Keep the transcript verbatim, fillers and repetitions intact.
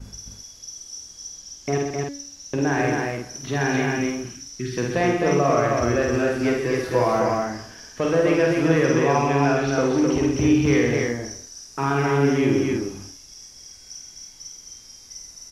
And, and tonight, Johnny, you should thank the Lord for letting us get this far, for letting us live long enough so we can be here honoring you.